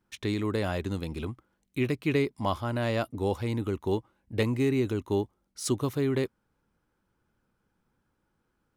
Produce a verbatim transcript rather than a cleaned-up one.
പ്രതിഷ്ഠയിലൂടെ ആയിരുന്നുവെങ്കിലും, ഇടയ്ക്കിടെ മഹാനായ ഗോഹൈനുകൾക്കോ ഡംഗേറിയകൾക്കോ സുകഫയുടെ